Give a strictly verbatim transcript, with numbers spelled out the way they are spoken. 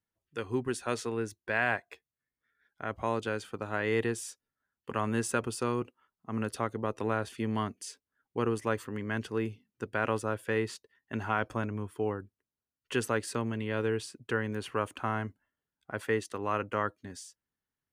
The Hoopers Hustle is back. I apologize for the hiatus, but on this episode, I'm going to talk about the last few months, what it was like for me mentally, the battles I faced, and how I plan to move forward. Just like so many others during this rough time, I faced a lot of darkness.